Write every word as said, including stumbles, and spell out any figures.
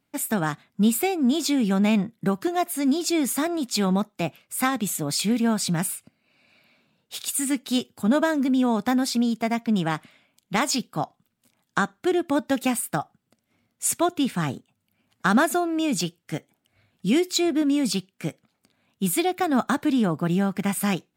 キャストはにせんにじゅうよねんろくがつにじゅうさんにちをもってサービスを終了します。引き続きこの番組をお楽しみいただくには、ラジコ、Apple Podcast、Spotify、Amazon Music、YouTube Music、いずれかのアプリをご利用ください。